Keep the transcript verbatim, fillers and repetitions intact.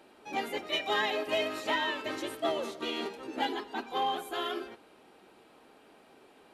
Не запевает девчата частушки, да над покосом